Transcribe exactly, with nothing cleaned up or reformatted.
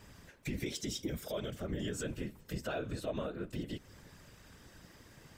wie wichtig ihm Freunde und Familie sind, wie, wie, wie soll man, wie, wie